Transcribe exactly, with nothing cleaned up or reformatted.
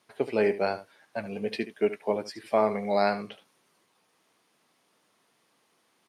of labour and limited good quality farming land.